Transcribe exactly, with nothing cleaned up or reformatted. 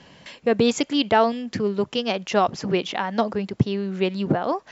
you're basically down to looking at jobs which are not going to pay you really well